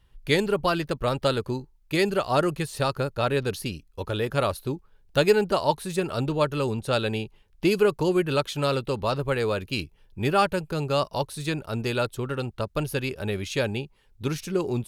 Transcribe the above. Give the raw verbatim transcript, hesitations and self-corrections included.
కేంద్ర పాలిత ప్రాంతాలకు కేంద్ర ఆరోగ్య శాఖ కార్యదర్శి ఒక లేఖ రాస్తూ, తగినంత ఆక్సిజన్ అందుబాటులో ఉంచాలని, తీవ్ర కోవిడ్ లక్షణాలతో బాధపడేవారికి నిరాటంకంగా ఆక్సిజన్ అందేలా చూడటం తప్పనిసరి అనే విషయాన్ని దృష్టిలో ఉంచు